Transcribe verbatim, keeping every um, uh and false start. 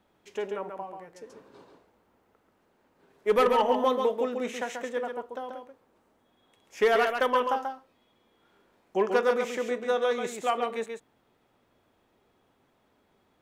টেস্টের নাম পাওয়া গেছে। এবার মোহাম্মদ বকুল বিশ্বাসকে যেটা করতে হবে, সে আর একটা মাথা কলকাতা বিশ্ববিদ্যালয় ইসলামিক